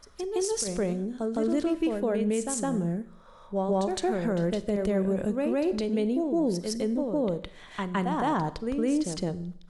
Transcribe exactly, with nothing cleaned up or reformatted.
In the, In the spring, a little, a little before midsummer, Walter, Walter heard that there, that there were a great many wolves in the wood, and, and that pleased him. him.